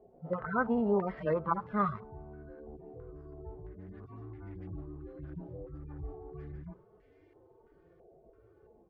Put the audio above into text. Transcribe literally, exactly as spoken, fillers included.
Waradi U S A dot com.